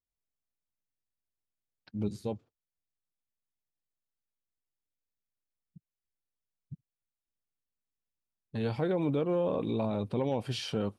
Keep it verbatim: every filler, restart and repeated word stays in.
بالظبط. هي حاجة مضرة لا- طالما مفيش